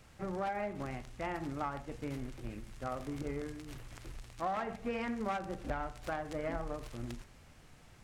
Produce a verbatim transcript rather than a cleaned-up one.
Away went down lodged in the King's W. All his skin was a tossed by the elephant.